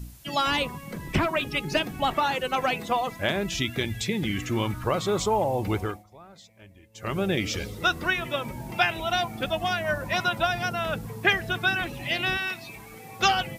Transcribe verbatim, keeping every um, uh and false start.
life, courage exemplified in a racehorse. And she continues to impress us all with her class and determination. The three of them battle it out to the wire in the Diana. Here's the finish. It is the